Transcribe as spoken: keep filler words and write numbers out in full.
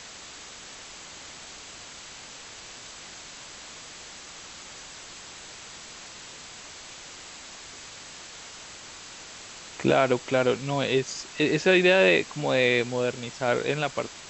Claro, claro, no, es e- esa idea de como de modernizar en la parte